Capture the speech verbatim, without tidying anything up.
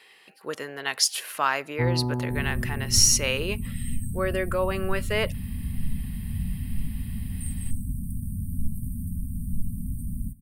within the next five years, but they're gonna kind of say where they're going with it.